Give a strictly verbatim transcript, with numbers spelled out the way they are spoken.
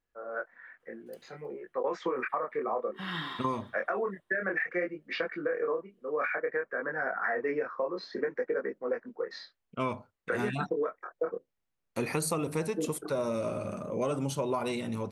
بيسموه ايه التواصل الحركي العضلي. اول ما تعمل الحكايه دي بشكل لا ارادي، اللي هو حاجه كده بتعملها عاديه خالص، يبقى انت كده بقيت ملاكم كويس. اه يعني الحصه اللي فاتت شفت ولد ما شاء الله عليه، يعني هو